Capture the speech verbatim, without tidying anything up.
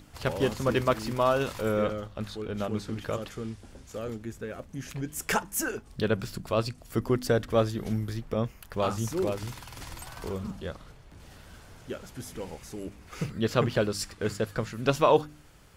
Ich habe oh, jetzt mal den Maximal äh, ja, Nano-Suit gehabt. Schon sagen, du gehst da ja ab wie Schmitzkatze. Ja, da bist du quasi für kurze Zeit quasi unbesiegbar. Quasi, so. quasi. Und ja. Ja, das bist du doch auch so. Jetzt habe ich halt das äh, Self-Kampf. Das war auch